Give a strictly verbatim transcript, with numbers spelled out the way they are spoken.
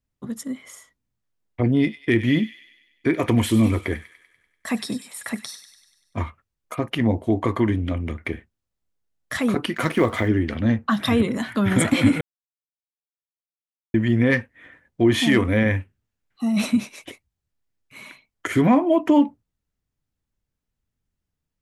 動物です。カニ、エビ、え、あともう一つなんだっけ？カキです。カキ。あ、カキも甲殻類になるんだっけ？カ貝。キ、カキは貝類だね。あ、貝類だ。ごめんなさい。エビね。美味しいはい。よね。はい。熊本っ